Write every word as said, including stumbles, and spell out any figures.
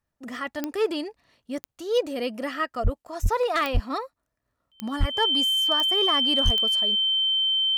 उद्घाटनकै दिन यति धेरै ग्राहकहरू कसरी आए हँ? मलाई त विश्वासै लागिरहेको छैन।